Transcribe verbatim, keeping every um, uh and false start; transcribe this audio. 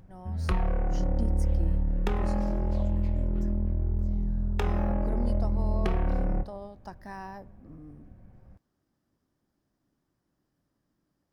Vždycky pozitivně ovlivnit. Kromě toho jim to také